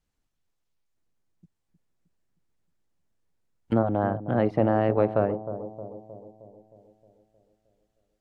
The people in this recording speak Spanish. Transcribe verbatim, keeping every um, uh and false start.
No, nada, no dice nada de Wi-Fi.